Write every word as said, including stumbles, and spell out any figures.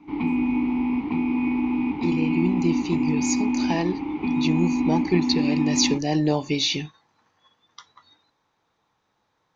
Il est l'une des figures centrales du mouvement culturel national norvégien.